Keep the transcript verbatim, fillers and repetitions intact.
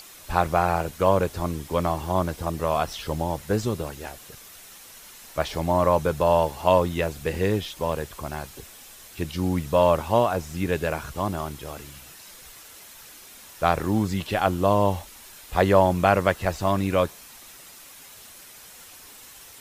پروردگارتان گناهانتان را از شما بزداید و شما را به باغ‌هایی از بهشت وارد کند که جویبارها از زیر درختان آن جاری است. در روزی که الله پیامبر و کسانی را